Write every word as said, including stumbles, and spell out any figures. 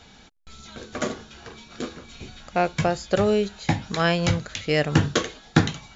как построить майнинг ферму